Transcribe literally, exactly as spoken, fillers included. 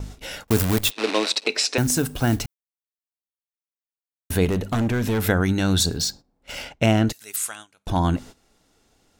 with which the most extensive plantations cultivated under their very noses, and they frowned upon